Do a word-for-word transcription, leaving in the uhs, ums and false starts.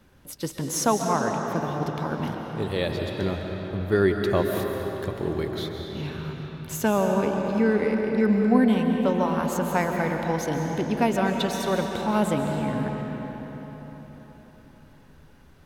It's just been so hard for the whole department. It has. It's been a, a very tough couple of weeks. Yeah. So you're you're mourning the loss of firefighter Polson, but you guys aren't just sort of pausing here.